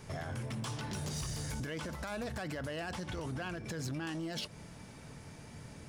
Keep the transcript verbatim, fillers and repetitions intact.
دريت الطالقة قبيات أغدان التزمانية